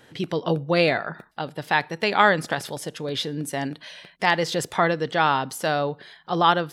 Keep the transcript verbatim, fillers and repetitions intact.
people aware of the fact that they are in stressful situations, and that is just part of the job. So a lot of